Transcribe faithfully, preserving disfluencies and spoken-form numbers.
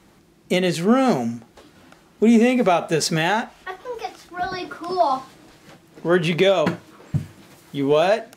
in his room. What do you think about this, Matt? I think it's really cool. Where'd you go? You what?